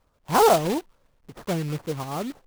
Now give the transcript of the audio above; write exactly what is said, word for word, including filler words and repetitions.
"Hello!" exclaimed Mister Hobbs.